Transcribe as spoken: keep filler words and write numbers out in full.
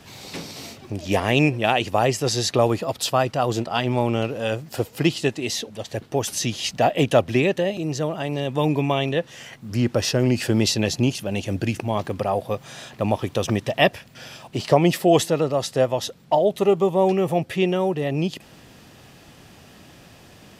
Jein, ja, ich weiß, dass es, glaube ich, ab zweitausend Einwohner äh, verpflichtet ist, dass der Post sich da etabliert äh, in so einer Wohngemeinde. Wir persönlich vermissen es nicht. Wenn ich einen Briefmarke brauche, dann mache ich das mit der App. Ich kann mich vorstellen, dass der was ältere Bewohner von Pinno, der nicht